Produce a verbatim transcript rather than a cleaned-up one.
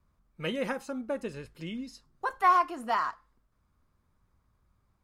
May I have some beverages, please? What the heck is that?